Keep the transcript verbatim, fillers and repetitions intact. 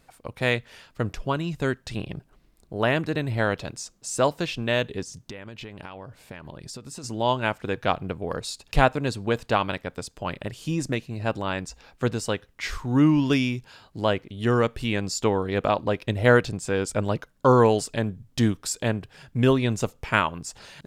okay? From twenty thirteen. Lambda inheritance. Selfish Ned is damaging our family. So this is long after they've gotten divorced. Catherine is with Dominic at this point, and he's making headlines for this like truly like European story about like inheritances and like earls and dukes and millions of pounds.